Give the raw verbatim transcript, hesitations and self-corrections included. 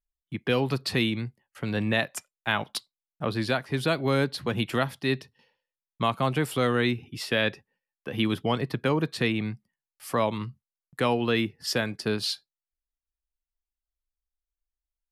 You build a team from the net out. That was exact his exact words when he drafted Marc-Andre Fleury. He said that he was wanted to build a team from goalie, centers,